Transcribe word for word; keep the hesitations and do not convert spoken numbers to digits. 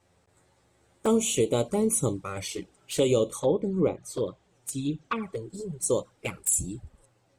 当时的单层巴士设有头等软座及二等硬座两级。